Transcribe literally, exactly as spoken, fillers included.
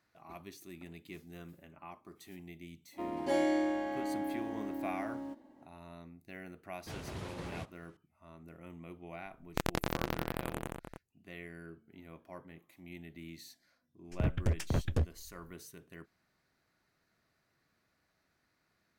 obviously going to give them an opportunity to put some fuel in the fire. Um, they're in the process of rolling out their um, their own mobile app, which will further help their you know apartment communities leverage the service that they're